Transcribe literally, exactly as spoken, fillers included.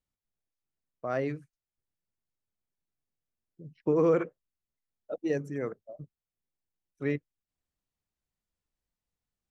five, four, अभी ऐसे ही होगा, थ्री,